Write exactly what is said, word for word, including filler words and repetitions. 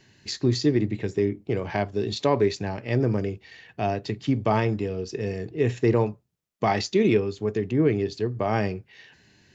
exclusivity because they, you know, have the install base now and the money uh, to keep buying deals. And if they don't buy studios, what they're doing is they're buying